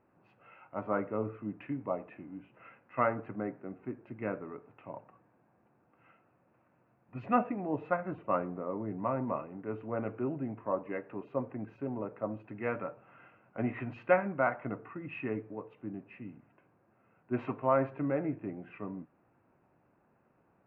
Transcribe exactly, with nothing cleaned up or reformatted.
as I go through two by twos, trying to make them fit together at the top. There's nothing more satisfying, though, in my mind, as when a building project or something similar comes together, and you can stand back and appreciate what's been achieved. This applies to many things, from